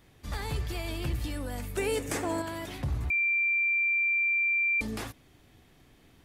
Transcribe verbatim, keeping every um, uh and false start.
I gave you every part.